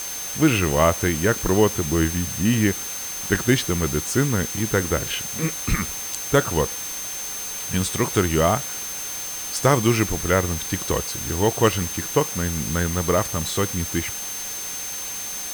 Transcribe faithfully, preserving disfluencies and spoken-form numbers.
виживати, як проводити бойові дії, тактична медицина і так далі. Так от, інструктор ю а став дуже популярним в Тіктоці. Його кожен Тікток набрав там сотні тисяч